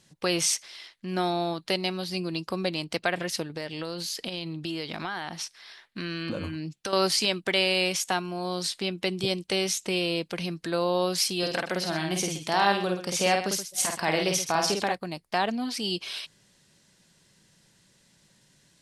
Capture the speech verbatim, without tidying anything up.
pues no tenemos ningún inconveniente para resolverlos en videollamadas. Claro. Mm, todos siempre estamos bien pendientes de, por ejemplo, si otra persona necesita algo, lo que sea, pues sacar el espacio para conectarnos y